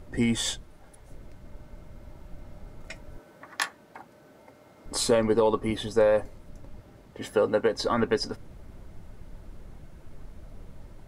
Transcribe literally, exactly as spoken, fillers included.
piece. Same with all the pieces there. Just filling the bits on the bits of the